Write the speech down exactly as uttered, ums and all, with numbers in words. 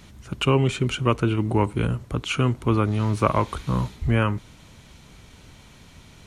Zaczęło mi się przewracać w głowie, patrzyłem poza nią za okno, miałem